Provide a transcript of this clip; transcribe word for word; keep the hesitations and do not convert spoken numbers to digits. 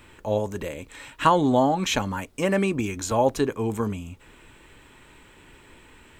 all the day? How long shall my enemy be exalted over me?